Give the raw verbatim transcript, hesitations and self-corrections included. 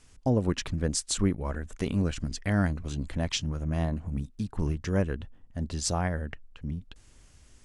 all of which convinced Sweetwater that the Englishman's errand was in connection with a man whom he equally dreaded and desired to meet.